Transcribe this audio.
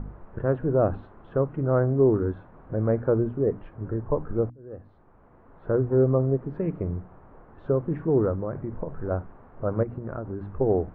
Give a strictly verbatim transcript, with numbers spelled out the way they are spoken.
But as with us, self-denying rulers may make others rich and be popular for this. So here among the Kosekin, the selfish ruler might be popular by making others poor.